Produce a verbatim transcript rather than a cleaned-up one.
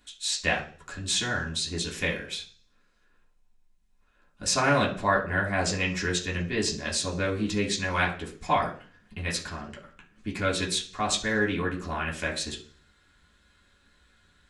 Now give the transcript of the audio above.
step concerns his affairs. A silent partner has an interest in a business, although he takes no active part in its conduct, because its prosperity or decline affects his